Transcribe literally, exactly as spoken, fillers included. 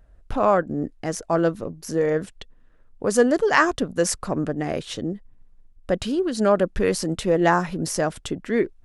pardon, as Olive observed, was a little out of this combination, but he was not a person to allow himself to droop.